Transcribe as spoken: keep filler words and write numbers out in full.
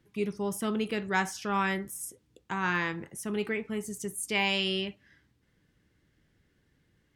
beautiful. So many good restaurants. Um, so many great places to stay.